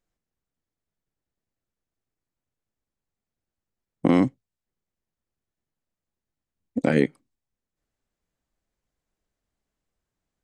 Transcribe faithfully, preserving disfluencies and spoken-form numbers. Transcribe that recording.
مم. ايوه.